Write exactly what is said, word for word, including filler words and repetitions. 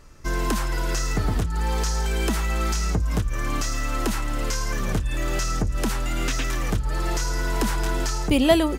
పిల్లలు